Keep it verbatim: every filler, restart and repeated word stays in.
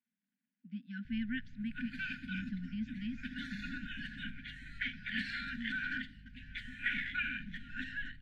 Did your favorites make it into this list?